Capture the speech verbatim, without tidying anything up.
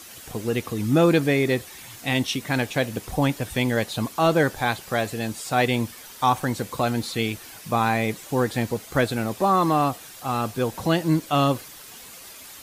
politically motivated. And she kind of tried to point the finger at some other past presidents, citing offerings of clemency by, for example, President Obama, uh, Bill Clinton, of